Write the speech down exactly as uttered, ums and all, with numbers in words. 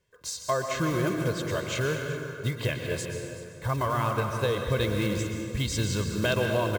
our true infrastructure. You can't just come around and say putting these pieces of metal on the